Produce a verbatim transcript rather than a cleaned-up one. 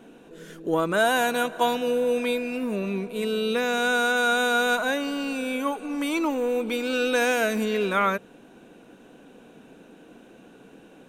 وما نقموا منهم إلا أن يؤمنوا بالله العزيز